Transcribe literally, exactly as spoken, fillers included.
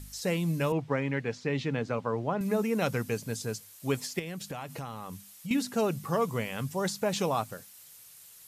Same no-brainer decision as over one million other businesses with Stamps dot com. Use code PROGRAM for a special offer.